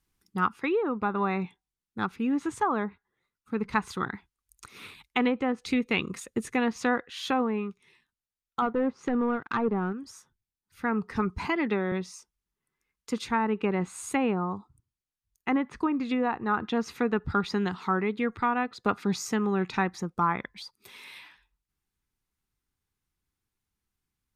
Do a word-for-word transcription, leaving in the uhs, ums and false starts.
Not for you, by the way. Not for you as a seller, for the customer. And it does two things. It's going to start showing other similar items from competitors to try to get a sale. And it's going to do that not just for the person that hearted your products, but for similar types of buyers.